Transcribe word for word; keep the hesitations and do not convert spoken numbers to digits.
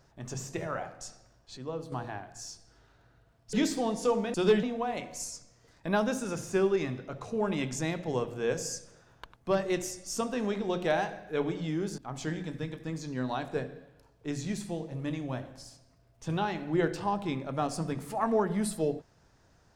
and to stare at. She loves my hats. It's useful in so many, so there's many ways. And now this is a silly and a corny example of this, but it's something we can look at, that we use. I'm sure you can think of things in your life that is useful in many ways. Tonight, we are talking about something far more useful.